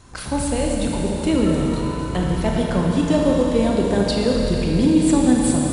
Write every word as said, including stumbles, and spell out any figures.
Française du groupe Théonor, un des fabricants leaders européens de peinture depuis mille huit cent vingt-cinq.